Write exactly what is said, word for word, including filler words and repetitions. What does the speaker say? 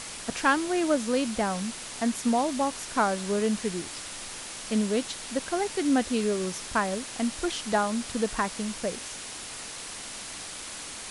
A tramway was laid down and small box cars were introduced, in which the collected material was piled and pushed down to the packing place.